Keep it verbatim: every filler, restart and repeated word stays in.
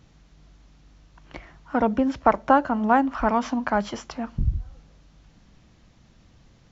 рубин спартак онлайн в хорошем качестве